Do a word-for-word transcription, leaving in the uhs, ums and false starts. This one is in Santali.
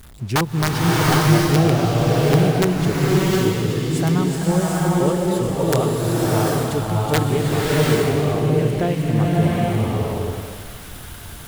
ᱡᱚᱜᱽ ᱢᱟᱹᱡᱷᱤ ᱵᱟᱯᱞᱟᱭᱟ ᱩᱱᱤᱜᱮ ᱡᱚᱛᱚ ᱠᱤᱪᱷᱩ ᱥᱟᱱᱟᱢ ᱠᱚᱭ ᱚᱨ ᱥᱩᱨ ᱠᱚᱣᱟ ᱟᱨ ᱡᱚᱛᱚ ᱦᱚᱲᱜᱮ ᱵᱟᱯᱞᱟ ᱨᱮ ᱱᱮᱣᱛᱟᱭ ᱮᱢᱟ ᱠᱚᱣᱟ ᱾